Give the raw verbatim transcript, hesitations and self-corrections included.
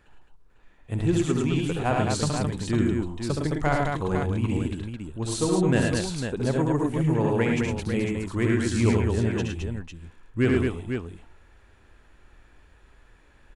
And his relief at having something to do, something practical and immediate, was so immense that never were funeral arrangements made with greater zeal and energy. Really, really.